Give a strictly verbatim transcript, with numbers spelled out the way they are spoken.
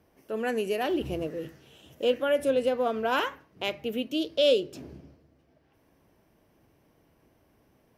তোমরা নিজেরা লিখে নেবে। এরপরে চলে যাব আমরা অ্যাক্টিভিটি এইট।